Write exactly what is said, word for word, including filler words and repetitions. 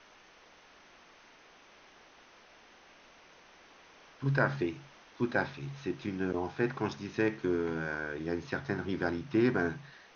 Tout à fait, tout à fait. C'est une, en fait, quand je disais que, euh, il y a une certaine rivalité, ben,